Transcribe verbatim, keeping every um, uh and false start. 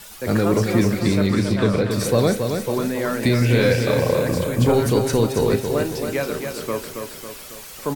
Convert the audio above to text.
a neurochirurgii niekde tu v Bratislave, tým, že bol celé to